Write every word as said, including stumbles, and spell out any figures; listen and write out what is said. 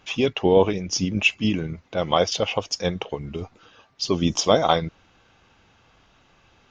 vier Tore in sieben Spielen der Meisterschaftsendrunde sowie zwei Einsätze.